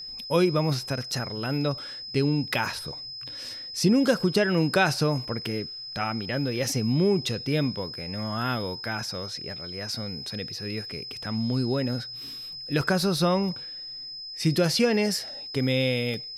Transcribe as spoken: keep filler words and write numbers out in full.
Hoy vamos a estar charlando de un caso. Si nunca escucharon un caso, porque estaba mirando y hace mucho tiempo que no hago casos y en realidad son, son episodios que, que están muy buenos. Los casos son situaciones que me